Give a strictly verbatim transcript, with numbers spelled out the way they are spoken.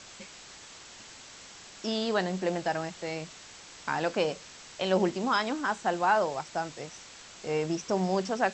Y bueno, implementaron este, algo que en los últimos años ha salvado bastantes. He visto muchos